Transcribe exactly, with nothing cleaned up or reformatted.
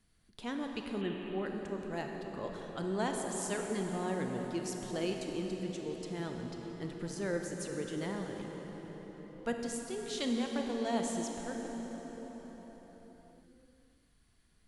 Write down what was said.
cannot become important or practical unless a certain environment gives play to individual talent and preserves its originality. But distinction nevertheless is pertinent.